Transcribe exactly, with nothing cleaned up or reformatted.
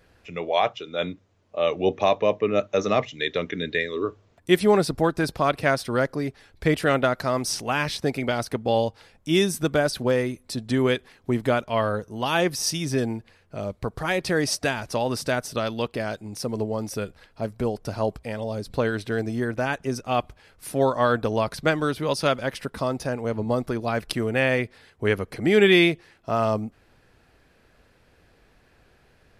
to watch, and then uh, will pop up in a, as an option, Nate Duncan and Danny Leroux. If you want to support this podcast directly, patreon.com slash thinking basketball is the best way to do it. We've got our live season uh, proprietary stats, all the stats that I look at and some of the ones that I've built to help analyze players during the year. That is up for our deluxe members. We also have extra content. We have a monthly live Q and A. We have a community. Um,